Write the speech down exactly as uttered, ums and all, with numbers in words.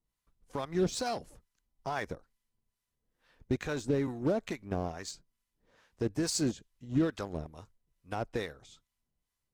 from yourself either, because they recognize that this is your dilemma, not theirs.